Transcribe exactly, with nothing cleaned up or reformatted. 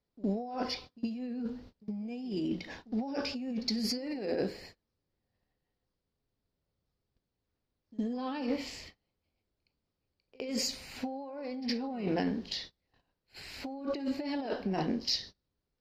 what you need, what you deserve. Life is for enjoyment, for development.